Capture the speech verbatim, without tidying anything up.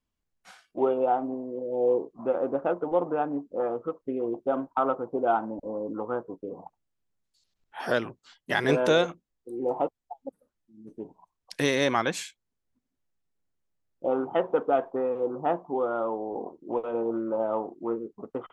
ويعني د- دخلت برضه يعني آه، شفت كام حلقة كده عن آه، اللغات وكده. حلو. يعني انت فالحتة كده، ايه ايه معلش. الحتة بتاعت الهات و- و- وال- وال- والتشغيل